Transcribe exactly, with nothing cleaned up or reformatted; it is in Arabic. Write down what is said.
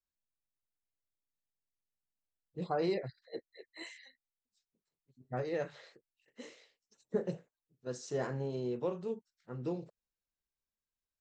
دي حقيقة. دي حقيقة. بس يعني برضو عندهم